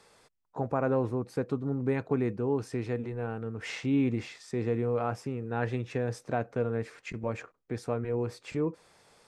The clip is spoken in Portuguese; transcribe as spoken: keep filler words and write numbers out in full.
comparado aos outros, é todo mundo bem acolhedor, seja ali na, no, no Chile, seja ali, assim, na Argentina se tratando, né, de futebol, acho que o pessoal é meio hostil.